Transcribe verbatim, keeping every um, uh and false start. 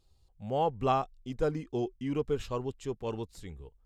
Mont ব্লা Italy ও ইউরোপের সর্বোচ্চ পর্বতশৃঙ্গ